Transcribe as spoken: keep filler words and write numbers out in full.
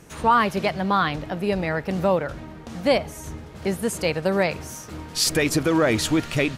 try to get in the mind of the American voter. This is the State of the Race. State of the Race with Kate